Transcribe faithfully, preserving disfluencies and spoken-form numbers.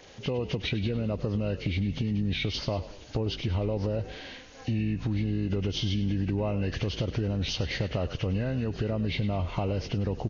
To, to przejdziemy na pewno jakieś meetingi, mistrzostwa Polski halowe i później do decyzji indywidualnej, kto startuje na mistrzostwach świata, a kto nie. Nie upieramy się na halę w tym roku.